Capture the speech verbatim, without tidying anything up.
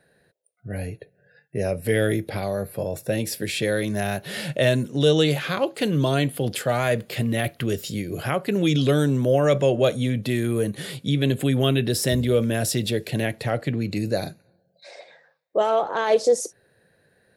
Right. Yeah, very powerful. Thanks for sharing that. And Lily, how can Mindful Tribe connect with you? How can we learn more about what you do? And even if we wanted to send you a message or connect, how could we do that? Well, I just